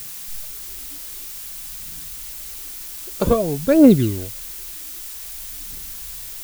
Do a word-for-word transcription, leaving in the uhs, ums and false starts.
Oh baby!